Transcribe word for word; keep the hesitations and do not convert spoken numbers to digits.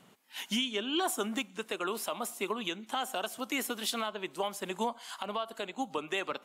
ಈ ಎಲ್ಲ ಸಂದಿಗ್ಧತೆಗಳು, ಸಮಸ್ಯೆಗಳು ಎಂಥ ಸರಸ್ವತಿ ಸದೃಶನಾದ ವಿದ್ವಾಂಸನಿಗೂ ಅನುವಾದಕನಿಗೂ ಬಂದೇ ಬರ್ತವೆ.